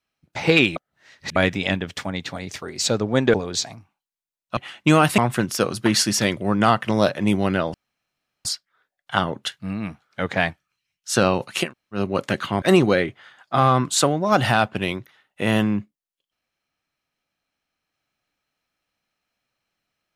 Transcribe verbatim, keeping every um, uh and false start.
paid by the end of twenty twenty-three. So the window closing. You know, I think the conference that was basically saying we're not going to let anyone else out. Mm, okay. So I can't remember what that conference. Anyway, um, so a lot happening, and